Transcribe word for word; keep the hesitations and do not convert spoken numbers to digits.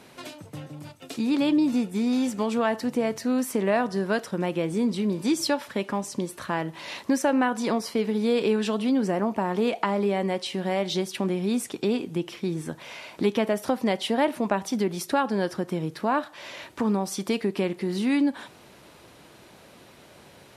Il est midi dix, bonjour à toutes et à tous, c'est l'heure de votre magazine du midi sur Fréquence Mistral. Nous sommes mardi onze février et aujourd'hui nous allons parler aléas naturels, gestion des risques et des crises. Les catastrophes naturelles font partie de l'histoire de notre territoire. Pour n'en citer que quelques-unes,